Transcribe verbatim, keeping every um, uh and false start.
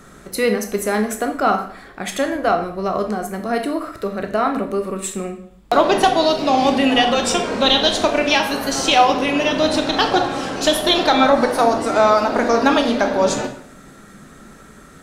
Працює на спеціальних станках, а ще недавно була одна з небагатьох, хто гердан робив вручну. Робиться полотно, один рядочок, до рядочка прив'язується ще один рядочок, і так от частинками робиться, от, наприклад, на мені також.